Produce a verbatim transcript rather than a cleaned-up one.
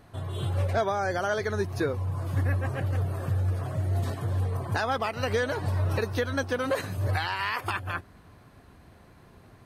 ভাই গালাগালি কেন দিচ্ছ? হ্যাঁ ভাই বাটাটা খেয়ে না, এটা চেটে না চেটে না।